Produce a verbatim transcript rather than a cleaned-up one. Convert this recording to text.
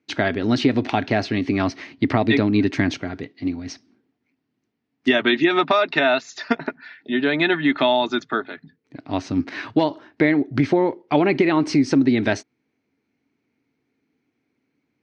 transcribe it. Unless you have a podcast or anything else, you probably don't need to transcribe it anyways. Yeah, but if you have a podcast and you're doing interview calls, it's perfect. Awesome. Well, Baron, before I want to get on to some of the investments.